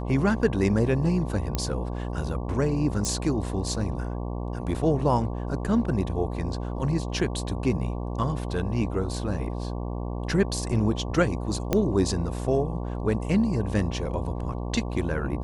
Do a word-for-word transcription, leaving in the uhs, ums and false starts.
He rapidly made a name for himself as a brave and skillful sailor, and before long accompanied Hawkins on his trips to Guinea after Negro slaves. Trips in which Drake was always in the fore when any adventure of a particularly